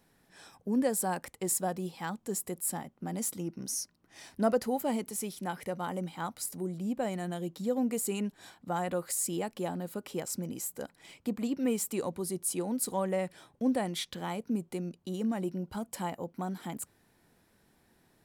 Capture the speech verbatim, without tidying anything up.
Und er sagt, es war die härteste Zeit meines Lebens. Norbert Hofer hätte sich nach der Wahl im Herbst wohl lieber in einer Regierung gesehen, war er doch sehr gerne Verkehrsminister. Geblieben ist die Oppositionsrolle und ein Streit mit dem ehemaligen Parteiobmann Heinz